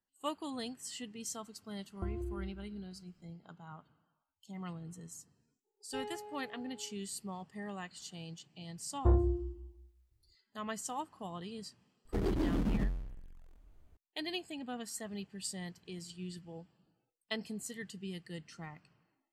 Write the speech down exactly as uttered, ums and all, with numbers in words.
Focal lengths should be self-explanatory for anybody who knows anything about camera lenses. So at this point, I'm going to choose small parallax change and solve. Now my solve quality is printed down here, and anything above a seventy percent is usable and considered to be a good track.